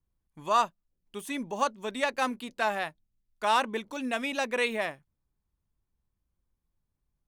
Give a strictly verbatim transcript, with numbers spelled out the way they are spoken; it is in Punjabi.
ਵਾਹ! ਤੁਸੀਂ ਬਹੁਤ ਵਧੀਆ ਕੰਮ ਕੀਤਾ ਹੈ। ਕਾਰ ਬਿਲਕੁਲ ਨਵੀਂ ਲੱਗ ਰਹੀ ਹੈ!